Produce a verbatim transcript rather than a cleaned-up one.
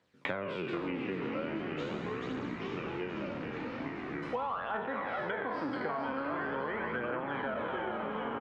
Well, I think Mickelson's coming.